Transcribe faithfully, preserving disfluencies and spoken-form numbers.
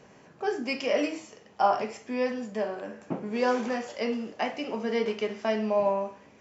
cause they can at least uh experience the realness and I think over there they can find more